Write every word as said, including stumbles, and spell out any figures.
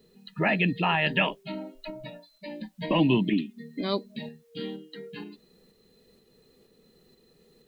Dragonfly adult. Bumblebee. Nope.